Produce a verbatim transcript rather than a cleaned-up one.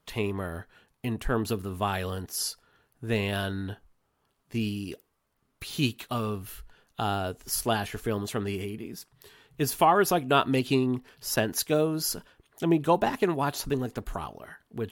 tamer in terms of the violence than the peak of uh, slasher films from the eighties. As far as like not making sense goes, I mean, go back and watch something like The Prowler, which